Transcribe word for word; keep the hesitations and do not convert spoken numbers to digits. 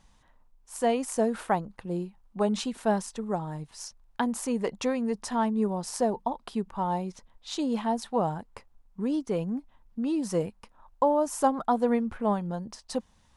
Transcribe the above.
Say so frankly when she first arrives, and see that during the time you are so occupied, she has work, reading, music, or some other employment to